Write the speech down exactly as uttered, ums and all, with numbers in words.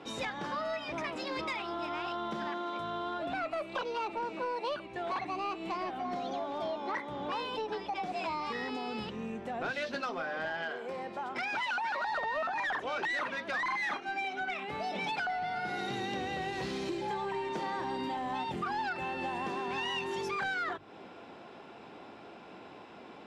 じゃあこういう感じに置いたらいいんじゃない？まあ確かにね、そこであれだね、チャンスをよけばナイスビットでございます。何やってんだお前。おい、全部できた。ごめんごめん。